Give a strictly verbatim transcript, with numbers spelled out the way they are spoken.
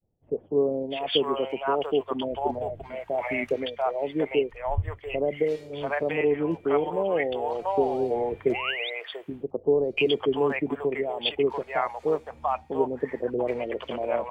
su un ape giocato poco come sta finitamente. Ovvio che sarebbe un clamoroso ritorno se il giocatore è quello che noi ci ricordiamo, quello che ha fatto, ovviamente potrebbe dare una grossa mano